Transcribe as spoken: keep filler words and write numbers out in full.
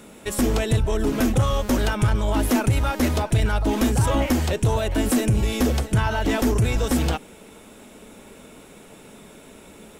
Súbele el volumen, bro, con la mano hacia arriba, que esto apenas comenzó. Esto está encendido, nada de aburrido, sin